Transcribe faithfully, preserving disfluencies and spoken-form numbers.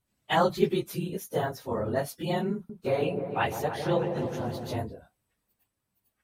L G B T stands for lesbian, gay, bisexual, and transgender.